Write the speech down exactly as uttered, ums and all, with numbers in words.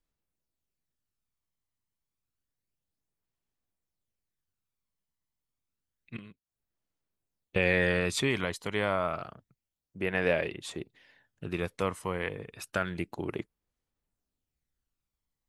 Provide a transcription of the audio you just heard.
Mm. Eh, sí, la historia viene de ahí, sí. El director fue Stanley Kubrick.